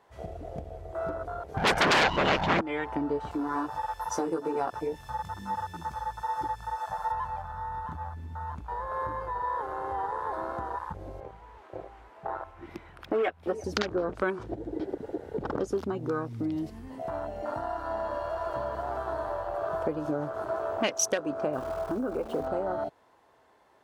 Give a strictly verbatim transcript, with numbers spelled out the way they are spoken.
An air conditioner on, so he'll be out here. Oh, yep, this is my girlfriend. This is my girlfriend. Pretty girl. That stubby tail. I'm gonna get your tail.